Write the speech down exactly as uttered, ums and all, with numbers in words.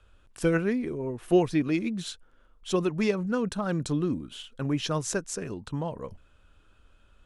thirty or forty leagues, so that we have no time to lose, and we shall set sail tomorrow."